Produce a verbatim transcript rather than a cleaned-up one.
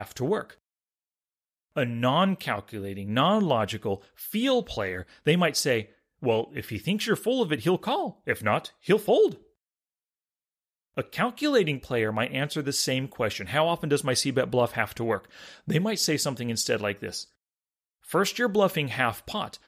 have to work. A non-calculating, non-logical, feel player, they might say, well, if he thinks you're full of it, he'll call. If not, he'll fold. A calculating player might answer the same question. How often does my C-bet bluff have to work? They might say something instead like this. First, you're bluffing half pot.